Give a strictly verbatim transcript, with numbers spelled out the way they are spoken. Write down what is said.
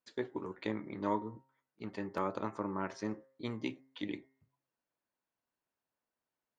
Se especuló que Minogue intentaba transformarse en Indie Killing.